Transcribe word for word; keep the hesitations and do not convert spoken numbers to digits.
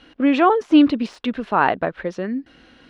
Roujon seemed to be stupefied by prison.